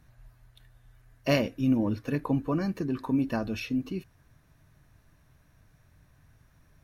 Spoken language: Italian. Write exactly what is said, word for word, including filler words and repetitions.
È inoltre componente del comitato scientifico